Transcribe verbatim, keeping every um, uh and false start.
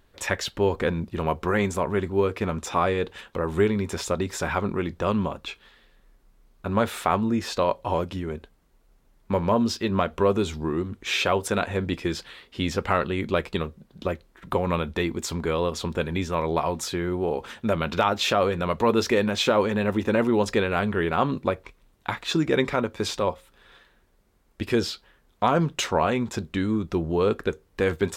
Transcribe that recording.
textbook and, you know, my brain's not really working, I'm tired, but I really need to study because I haven't really done much. And my family start arguing. My mum's in my brother's room shouting at him because he's apparently like, you know, like going on a date with some girl or something and he's not allowed to. Or and then my dad's shouting, then my brother's getting shouting and everything. Everyone's getting angry. And I'm like actually getting kind of pissed off because I'm trying to do the work that they've been